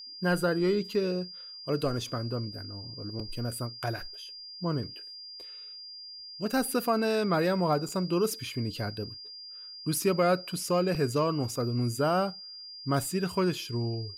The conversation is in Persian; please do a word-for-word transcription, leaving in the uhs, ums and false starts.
نظریه‌ای که حالا دانشمندان میدن ولی ممکن اصلا غلط باشه، ما نمیدونیم. متاسفانه مریم مقدس هم درست پیش بینی کرده بود. روسیه باید تو سال هزار و نهصد و نوزده مسیر خودش رو